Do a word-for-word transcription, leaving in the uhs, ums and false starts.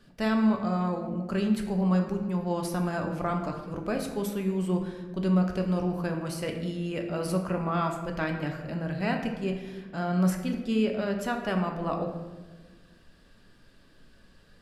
Тем українського майбутнього саме в рамках Європейського Союзу, куди ми активно рухаємося, і, зокрема, в питаннях енергетики. Наскільки ця тема була